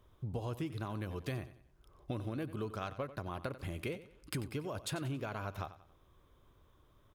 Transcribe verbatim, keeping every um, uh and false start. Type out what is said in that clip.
بہت ہی گھناؤنے ہوتے ہیں۔ انہوں نے گلوکار پر ٹماٹر پھینکے کیونکہ وہ اچھا نہیں گا رہا تھا۔